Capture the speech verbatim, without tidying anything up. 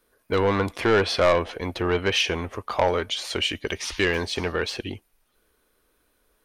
The woman threw herself into revision for college so she could experience university.